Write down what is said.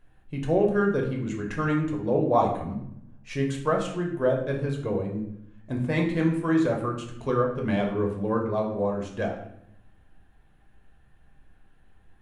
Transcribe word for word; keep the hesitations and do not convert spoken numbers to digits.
He told her that he was returning to Low Wycombe. She expressed regret at his going and thanked him for his efforts to clear up the matter of Lord Loudwater's death.